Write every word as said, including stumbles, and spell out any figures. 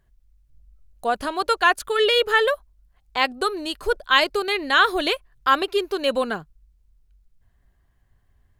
কথামতো কাজ করলেই ভালো। একদম নিখুঁত আয়তনের না হলে আমি কিন্তু নেব না।